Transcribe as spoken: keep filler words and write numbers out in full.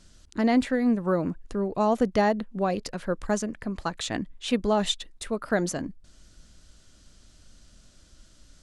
On entering the room, through all the dead white of her present complexion, she blushed to a crimson.